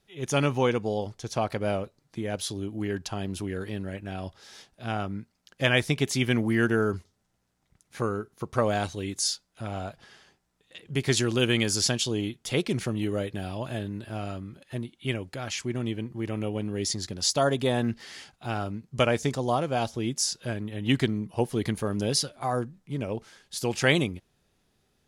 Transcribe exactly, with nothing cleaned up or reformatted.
it's unavoidable to talk about the absolute weird times we are in right now. Um, and I think it's even weirder for, for pro athletes, uh, because your living is essentially taken from you right now. And, um, and, you know, gosh, we don't even, we don't know when racing is going to start again. Um, but I think a lot of athletes, and, and you can hopefully confirm this, are, you know, still training.